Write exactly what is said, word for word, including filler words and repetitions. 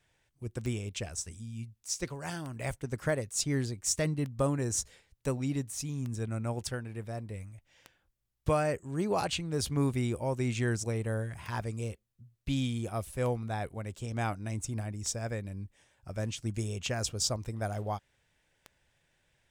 with the V H S, that you stick around after the credits. Here's extended bonus deleted scenes and an alternative ending. But rewatching this movie all these years later, having it be a film that when it came out in nineteen ninety-seven and eventually V H S was something that I watched